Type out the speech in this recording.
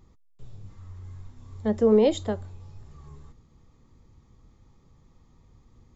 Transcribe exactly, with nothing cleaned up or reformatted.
а ты умеешь так